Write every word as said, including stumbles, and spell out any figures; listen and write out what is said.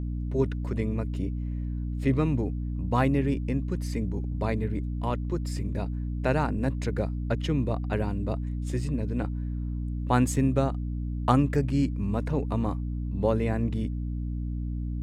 ꯄꯣꯠ ꯈꯨꯗꯤꯡꯃꯛꯀꯤ ꯐꯤꯚꯝꯕꯨ binary ꯏꯟꯄꯨꯠꯁꯤꯡꯕꯨ binary ꯑꯥꯎꯠꯄꯨꯠꯁꯤꯡꯗ ꯇꯔꯥ ꯅꯠꯇ꯭ꯔꯒ ꯑꯆꯨꯝꯕ ꯑꯔꯥꯟꯕ ꯁꯤꯖꯤꯟꯅꯗꯨꯅ ꯄꯥꯟꯁꯤꯟꯕ ꯑꯪꯀꯒꯤ ꯃꯊꯧ ꯑꯃ ꯕꯣꯂꯤꯌꯟꯒꯤ